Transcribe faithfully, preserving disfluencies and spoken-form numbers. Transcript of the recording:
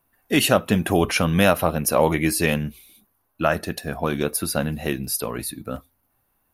Ich hab dem Tod schon mehrfach ins Auge gesehen, leitete Holger zu seinen Heldenstorys über.